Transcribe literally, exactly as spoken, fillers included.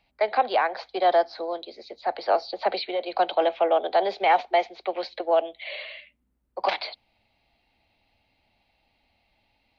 dann kam die Angst wieder dazu und dieses, jetzt habe ich aus, jetzt habe ich wieder die Kontrolle verloren. Und dann ist mir erst meistens bewusst geworden, oh Gott.